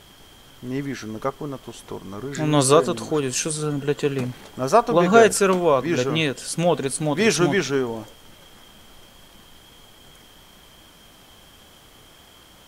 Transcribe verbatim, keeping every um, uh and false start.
Не вижу, на какую на ту сторону? Рыжий. Он назад отходит. Что за, блядь, Алим? Назад убегает? Лагает сервак, блядь. Нет, смотрит, смотрит. Вижу, смотрит. Вижу его.